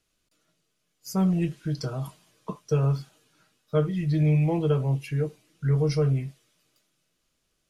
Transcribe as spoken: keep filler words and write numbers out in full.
Cinq minutes plus tard, Octave, ravi du dénouement de l'aventure, le rejoignait.